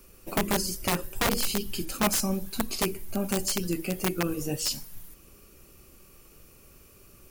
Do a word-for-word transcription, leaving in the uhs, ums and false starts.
Compositeur prolifique qui transcende toutes les tentatives de catégorisation.